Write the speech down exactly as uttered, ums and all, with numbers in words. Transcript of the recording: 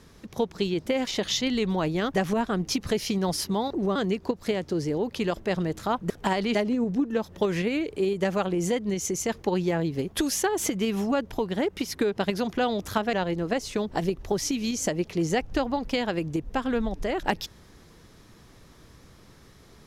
Les propriétaires cherchaient les moyens d'avoir un petit préfinancement ou un éco-prêt à taux zéro qui leur permettra d'aller aller au bout de leur projet et d'avoir les aides nécessaires pour y arriver. Tout ça, c'est des voies de progrès puisque, par exemple, là, on travaille à la rénovation avec Procivis, avec les acteurs bancaires, avec des parlementaires à qui